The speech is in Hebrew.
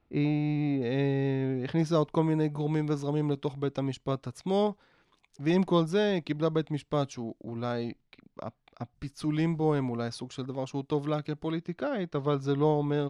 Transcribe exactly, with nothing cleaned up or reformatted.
היא אה, הכניסה עוד כל מיני גורמים וזרמים לתוך בית המשפט עצמו, ועם כל זה היא קיבלה בית משפט שהוא אולי, הפיצולים בו הם אולי סוג של דבר שהוא טוב לה כפוליטיקאית, אבל זה לא אומר